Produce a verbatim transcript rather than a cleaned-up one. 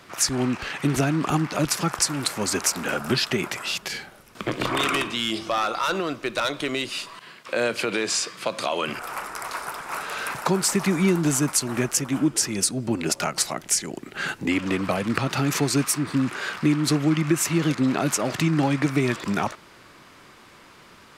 in seinem Amt als Fraktionsvorsitzender bestätigt. Ich nehme die Wahl an und bedanke mich äh, für das Vertrauen. Konstituierende Sitzung der C D U C S U-Bundestagsfraktion. Neben den beiden Parteivorsitzenden nehmen sowohl die bisherigen als auch die neu gewählten ab.